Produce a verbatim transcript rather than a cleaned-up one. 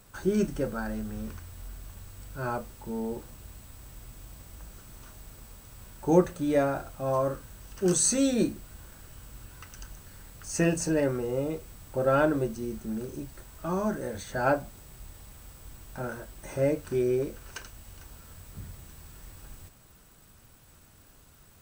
खरीद के बारे में आपको कोट किया और उसी सिलसिले में कुरान मजीद में एक और इरशाद है कि